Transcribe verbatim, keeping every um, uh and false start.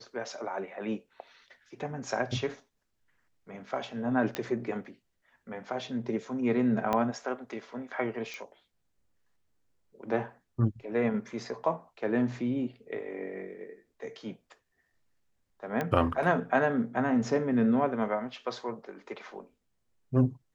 بسأل عليها ليه؟ في ثماني ساعات شيفت، ما ينفعش ان انا التفت جنبي، ما ينفعش ان تليفوني يرن او انا استخدم تليفوني في حاجة غير الشغل. وده مم. كلام فيه ثقة، كلام فيه آه، تأكيد. تمام. فاهمك. انا انا انا انسان من النوع اللي ما بعملش باسورد لتليفوني. مم.